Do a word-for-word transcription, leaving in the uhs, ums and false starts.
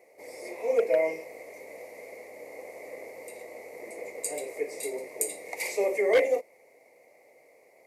Hold it down. And it fits to a cool. So if you're writing up